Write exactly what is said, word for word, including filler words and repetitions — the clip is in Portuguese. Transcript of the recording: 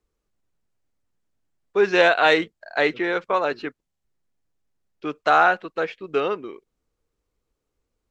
Pois é, aí, aí que eu ia falar, tipo, tu tá, tu tá estudando.